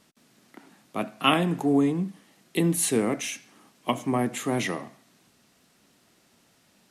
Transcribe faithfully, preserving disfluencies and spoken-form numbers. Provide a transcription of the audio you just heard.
But I'm going in search of my treasure.